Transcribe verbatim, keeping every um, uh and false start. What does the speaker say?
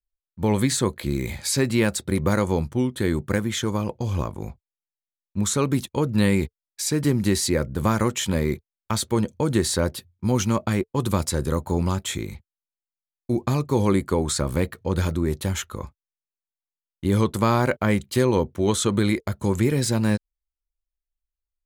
Bol vysoký, sediac pri barovom pulte ju prevyšoval o hlavu. Musel byť od nej sedemdesiatdvaročnej, aspoň o desať, možno aj o dvadsať rokov mladší. U alkoholikov sa vek odhaduje ťažko. Jeho tvár aj telo pôsobili ako vyrezané